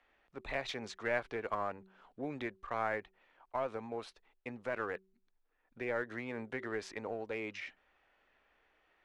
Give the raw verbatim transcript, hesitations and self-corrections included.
The passions grafted on wounded pride are the most inveterate. They are green and vigorous in old age.